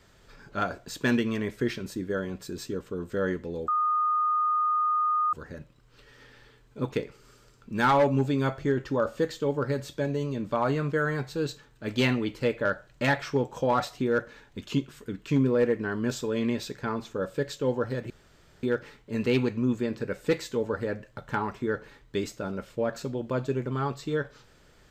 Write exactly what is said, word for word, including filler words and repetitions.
Uh, spending inefficiency variances here for variable overhead. Okay, now moving up here to our fixed overhead spending and volume variances. Again, we take our actual cost here, accumulated in our miscellaneous accounts for our fixed overhead here, and they would move into the fixed overhead account here based on the flexible budgeted amounts here.